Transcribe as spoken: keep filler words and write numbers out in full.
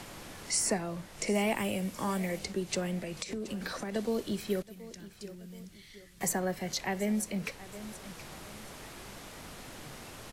So, today I am honored to be joined by two incredible Ethiopian adopted women, Aselefetch Evans and